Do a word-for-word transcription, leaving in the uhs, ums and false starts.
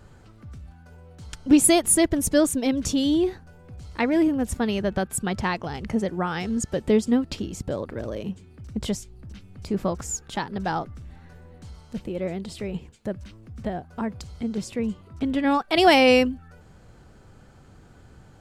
We sit, sip, and spill some M T. I really think that's funny that that's my tagline because it rhymes, but there's no tea spilled, really. It's just two folks chatting about the theater industry, the the art industry in general. Anyway,